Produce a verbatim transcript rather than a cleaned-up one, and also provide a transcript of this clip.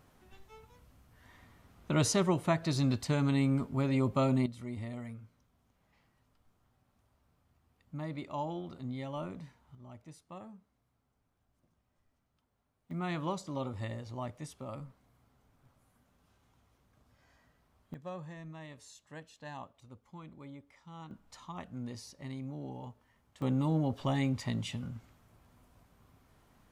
There are several factors in determining whether your bow needs rehairing. It may be old and yellowed, like this bow. You may have lost a lot of hairs, like this bow. Your bow hair may have stretched out to the point where you can't tighten this anymore to a normal playing tension.